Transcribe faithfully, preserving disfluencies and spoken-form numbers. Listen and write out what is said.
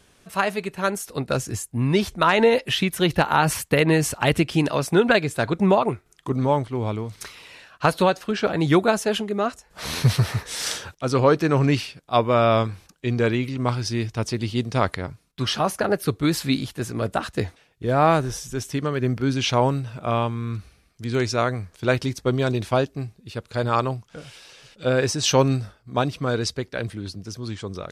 Pfeife getanzt und das ist nicht meine. Schiedsrichter Ass Dennis Eitekin aus Nürnberg ist da. Guten Morgen. Guten Morgen, Flo, hallo. Hast du heute früh schon eine Yoga-Session gemacht? Also heute noch nicht, aber in der Regel mache ich sie tatsächlich jeden Tag, ja. Du schaust gar nicht so böse, wie ich das immer dachte. Ja, das ist das Thema mit dem böse Schauen. Ähm, wie soll ich sagen? Vielleicht liegt es bei mir an den Falten. Ich habe keine Ahnung. Ja. Äh, es ist schon manchmal respekteinflößend, das muss ich schon sagen.